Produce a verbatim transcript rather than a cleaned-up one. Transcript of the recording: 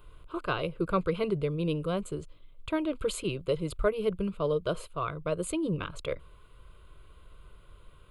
Hawkeye, who comprehended their meaning glances, turned and perceived that his party had been followed thus far by the singing master.